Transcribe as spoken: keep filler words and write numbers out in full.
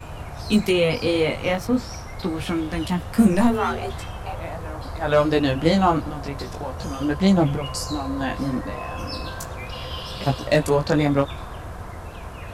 inte är, är, är så stor som den kan, kunde ha varit. Eller, eller om det nu blir någon, något riktigt åtal, om det blir något brotts, någon, ett, ett åtal i en brott.